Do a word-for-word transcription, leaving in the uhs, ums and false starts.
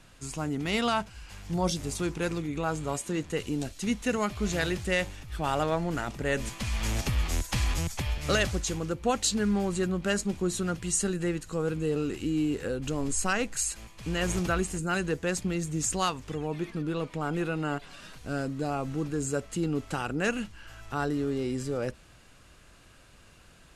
za slanje maila. Možete svoj predlog i glas da ostavite i na Twitteru ako želite. Hvala vam unapred. Lepo ćemo da počnemo uz jednu pesmu koju su napisali David Coverdale i John Sykes. Ne znam da li ste znali da je pesma Is This Love prvobitno bila planirana da bude za Tinu Turner, ali ju je izveo